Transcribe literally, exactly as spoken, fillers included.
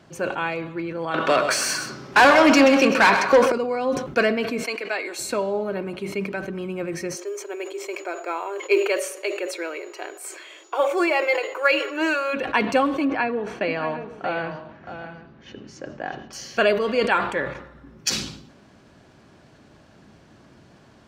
is that I read a lot of books. I don't really do anything practical for the world, but I make you think about your soul, and I make you think about the meaning of existence, and I make you think about God. It gets, it gets really intense. Hopefully I'm in a great mood. I don't think I will fail. Uh, uh, should have said that. But I will be a doctor.